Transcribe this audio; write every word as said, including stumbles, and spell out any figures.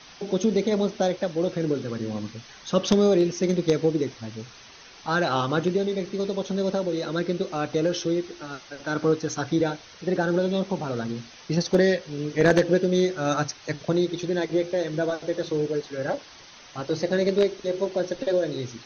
প্রচুর দেখে এবং তার একটা বড় ফ্যান বলতে পারি ও আমাকে। সবসময় ও রিলসে কিন্তু কে পপই দেখতে থাকে। আর আমার যদি আমি ব্যক্তিগত পছন্দের কথা বলি, আমার কিন্তু টেলর সুইফট, তারপর হচ্ছে সাকিরা, এদের গানগুলো কিন্তু আমার খুব ভালো লাগে। বিশেষ করে উম, এরা দেখবে তুমি আহ, আজ এখনই কিছুদিন আগে একটা আহমেদাবাদে একটা শো করেছিল এরা। আহ, তো সেখানে কিন্তু কে পপ কালচারটা ওরা নিয়ে এসেছে।